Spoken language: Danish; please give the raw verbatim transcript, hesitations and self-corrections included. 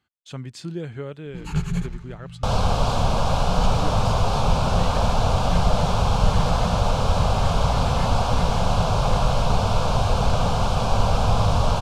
som vi tidligere hørte Peter Viggo Jacobsen.